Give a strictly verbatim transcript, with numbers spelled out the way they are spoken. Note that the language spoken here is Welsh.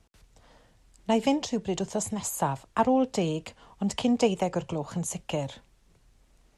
Wna i fynd rhywbryd wythnos nesaf, ar ôl deg, ond cyn deuddeg o'r gloch yn sicr.